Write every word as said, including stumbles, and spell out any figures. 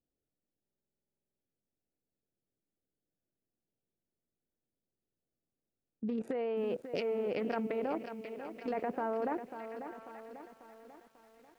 Dice eh, el rampero, la cazadora.